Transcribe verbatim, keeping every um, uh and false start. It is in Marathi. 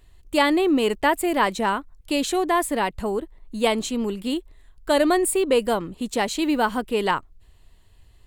त्याने मेरताचे राजा केशो दास राठौर यांची मुलगी करमनसी बेगम हिच्याशी विवाह केला.